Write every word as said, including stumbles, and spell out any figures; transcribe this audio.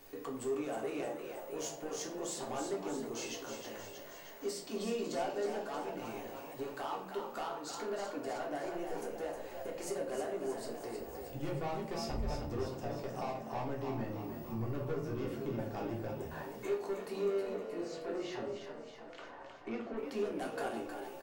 कमजोरी आ रही है, उस पोर्शन को संभालने की हम कोशिश करते हैं। इसकी ये इजाजत है, ये काम नहीं है, ये काम तो काम, इसके अंदर आप इजारादारी नहीं कर सकते या किसी का गला नहीं बोल सकते। ये बात के साथ दुरुस्त है कि आप कॉमेडी में मुनव्वर ज़रीफ की नकाली करते हैं। एक होती है इंस्पिरेशन, एक होती है नकाली।